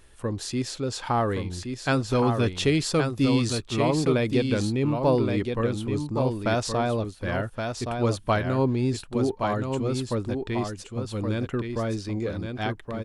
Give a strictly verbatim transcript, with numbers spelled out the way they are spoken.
from ceaseless harrying, and though the chase of these long-legged and nimble leopards was no facile affair, it was by no means too arduous for the tastes of an enterprising and active